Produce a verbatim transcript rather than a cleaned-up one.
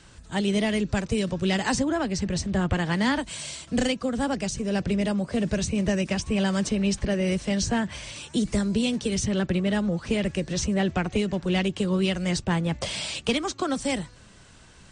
a liderar el Partido Popular. Aseguraba que se presentaba para ganar, recordaba que ha sido la primera mujer presidenta de Castilla-La Mancha y ministra de Defensa, y también quiere ser la primera mujer que presida el Partido Popular y que gobierne España. Queremos conocer